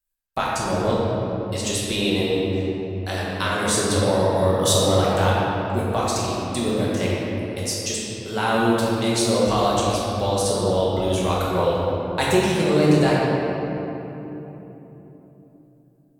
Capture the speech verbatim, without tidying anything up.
back to normal is just being in um, Anderson's or, or, or somewhere like that with Box T, doing their thing. It's just loud, makes no apologies, balls to the wall, blues, rock and roll. I think he can relate to that.